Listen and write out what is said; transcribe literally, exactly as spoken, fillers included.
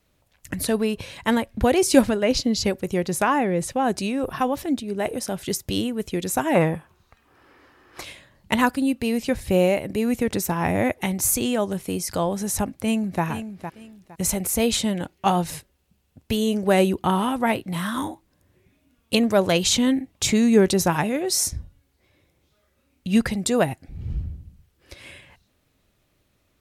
And so we, and like, what is your relationship with your desire as well? Do you, how often do you let yourself just be with your desire? And how can you be with your fear and be with your desire and see all of these goals as something that, that the sensation of being where you are right now in relation to your desires, you can do it.